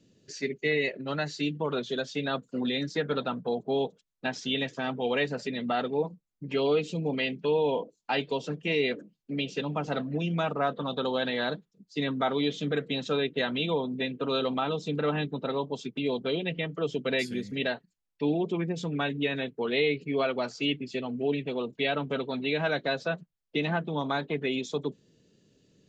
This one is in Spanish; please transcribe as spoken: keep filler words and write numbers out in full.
decir que no nací, por decirlo así, en la opulencia, pero tampoco nací en la extrema pobreza. Sin embargo, yo en su momento hay cosas que me hicieron pasar muy mal rato, no te lo voy a negar. Sin embargo, yo siempre pienso de que, amigo, dentro de lo malo siempre vas a encontrar algo positivo. Te doy un ejemplo super X. Sí, Mira, tú tuviste un mal día en el colegio, algo así, te hicieron bullying, te golpearon, pero cuando llegas a la casa, tienes a tu mamá que te hizo tu